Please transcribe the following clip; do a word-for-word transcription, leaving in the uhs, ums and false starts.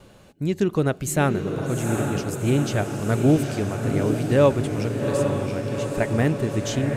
Nie tylko napisane, no bo chodzi mi również o zdjęcia, o nagłówki, o materiały wideo, być może które są może jakieś fragmenty, wycinki.